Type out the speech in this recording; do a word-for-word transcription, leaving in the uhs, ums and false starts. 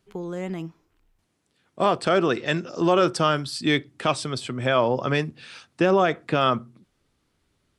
learning. Oh, totally. And a lot of the times your customers from hell, I mean, they're like um,